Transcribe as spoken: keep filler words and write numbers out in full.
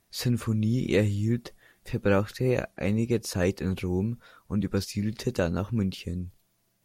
Sinfonie erhielt, verbrachte er einige Zeit in Rom und übersiedelte dann nach München.